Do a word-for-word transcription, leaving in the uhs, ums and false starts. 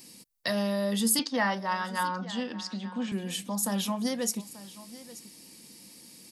Heu, je sais qu'il y a il y a il y a un dieu parce que du coup je je pense à janvier parce que